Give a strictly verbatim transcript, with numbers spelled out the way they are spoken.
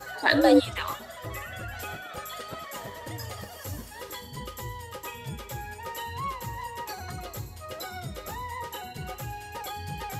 khoảng bao nhiêu độ?